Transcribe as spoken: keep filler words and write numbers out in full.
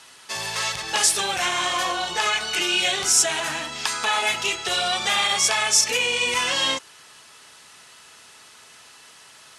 Pastoral da Criança, para que todas as crianças